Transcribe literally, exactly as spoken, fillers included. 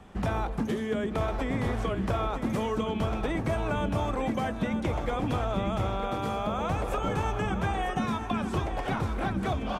ನೋಡೋ ಮಂದಿಗೆಲ್ಲ ನೂರು ಬಾಟ್ಲಿ ಕಿಕ್ಕಮ್ಮ